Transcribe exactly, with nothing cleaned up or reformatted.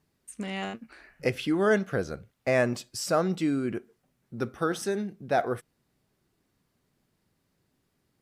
Man. If you were in prison and some dude, the person that